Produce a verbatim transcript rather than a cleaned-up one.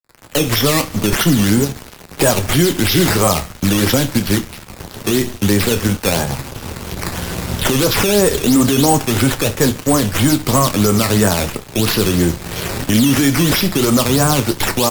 exempt de souillure, car Dieu jugera les impudiques et les adultères. Ce verset nous démontre jusqu'à quel point Dieu prend le mariage au sérieux. Il nous est dit ici que le mariage soit